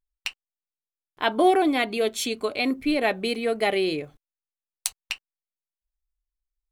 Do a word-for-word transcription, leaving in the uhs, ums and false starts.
Aboro nyadi ochiko en piero abiriyo gariyo.